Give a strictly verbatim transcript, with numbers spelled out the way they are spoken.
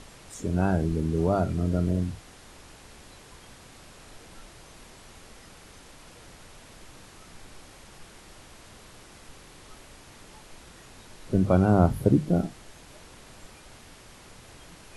Funcional del lugar, ¿no? También. Empanada frita.